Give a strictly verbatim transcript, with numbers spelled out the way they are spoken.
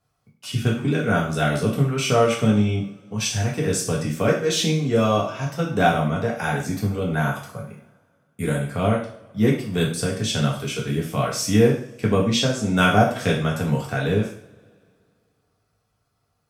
کیف پول رمزارزاتون رو شارژ کنین، مشترک اسپاتیفای بشین یا حتی درآمد ارزیتون رو نقد کنین. ایرانی کارت یک وبسایت شناخته شده فارسیه که با بیش از نود خدمت مختلف